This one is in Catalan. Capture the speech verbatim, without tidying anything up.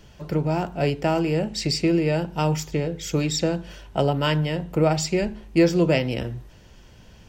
Es pot trobar a Itàlia, Sicília, Àustria, Suïssa, Alemanya, Croàcia i Eslovènia.